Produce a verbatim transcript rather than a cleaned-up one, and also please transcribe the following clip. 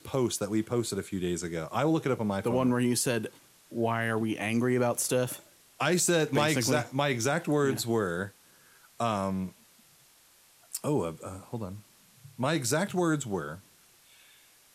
post that we posted a few days ago. I will look it up on my phone. The one where you said, why are we angry about stuff? I said Basically. my exact my exact words yeah. were, um, oh, uh, uh, hold on. My exact words were,